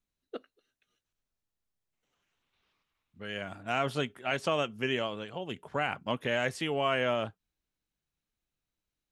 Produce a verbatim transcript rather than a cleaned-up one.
But yeah, I was like, I saw that video. I was like, holy crap. Okay, I see why. Uh,